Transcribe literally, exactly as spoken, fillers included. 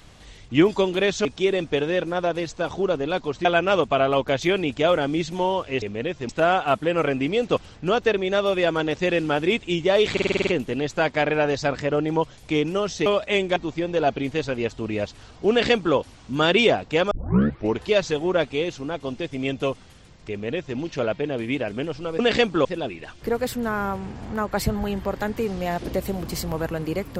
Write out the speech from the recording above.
Y un Congreso que quieren perder nada de esta jura de la Constitución, alanado para la ocasión y que ahora mismo es, merece, está a pleno rendimiento. No ha terminado de amanecer en Madrid y ya hay gente en esta carrera de San Jerónimo que no se en la institución de la princesa de Asturias. Un ejemplo, María, que ama porque asegura que es un acontecimiento que merece mucho la pena vivir al menos una vez. Un ejemplo de la vida. Creo que es una, una ocasión muy importante y me apetece muchísimo verlo en directo.